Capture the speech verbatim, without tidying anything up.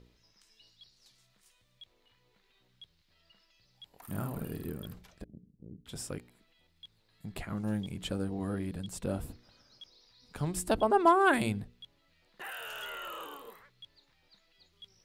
Now what are they doing? Just like encountering each other worried and stuff. Come step on the mine!